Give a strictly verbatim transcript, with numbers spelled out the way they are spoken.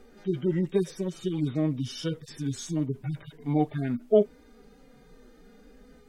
de, de mutation sur les ondes du choc, c'est le son de Patrick Mokan. Oh!